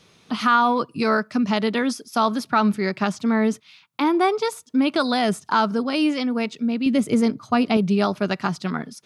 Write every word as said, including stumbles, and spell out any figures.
how your competitors solve this problem for your customers, and then just make a list of the ways in which maybe this isn't quite ideal for the customers.